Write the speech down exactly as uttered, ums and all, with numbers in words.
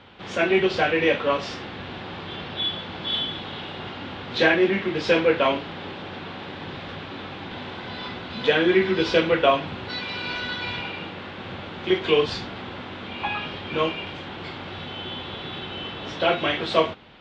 Sunday to Saturday across, January to December down, January to December down, click close, no, start Microsoft